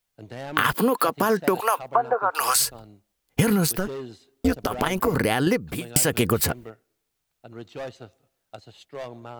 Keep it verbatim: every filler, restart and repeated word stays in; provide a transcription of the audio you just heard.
आफ्नो कपाल टोक्न बन्द गर्नुहोस्। हेर्नुहोस् त, यो तपाईको र्यालले भिडिसकेको छ।